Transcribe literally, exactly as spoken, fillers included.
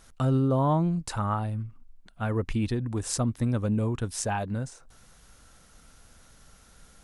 "A long time," I repeated with something of a note of sadness.